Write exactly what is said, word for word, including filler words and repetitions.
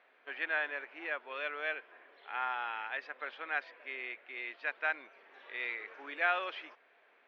Nos llena de energía poder ver a esas personas que, que ya están eh, jubilados y